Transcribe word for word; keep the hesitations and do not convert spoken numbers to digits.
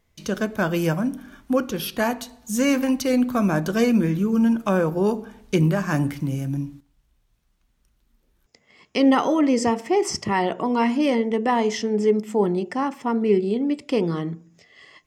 reparieren, muss die Stadt siebzehn Komma drei Millionen Euro in der Hand nehmen. In der Ohliser Festhall engagieren die Bayerischen Symphoniker Familien mit Kindern.